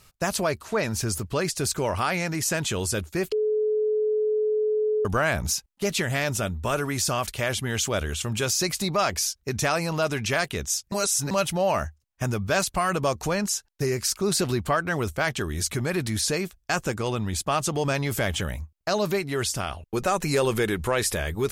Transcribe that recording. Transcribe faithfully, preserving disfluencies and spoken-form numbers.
That's why Quince is the place to score high-end essentials at fifty brands. Get your hands on buttery soft cashmere sweaters from just sixty bucks, Italian leather jackets, plus much more. And the best part about Quince, they exclusively partner with factories committed to safe, ethical, and responsible manufacturing. Elevate your style without the elevated price tag with